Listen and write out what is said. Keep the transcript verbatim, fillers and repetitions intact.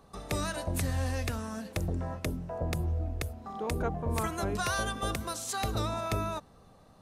Don't cut from my face.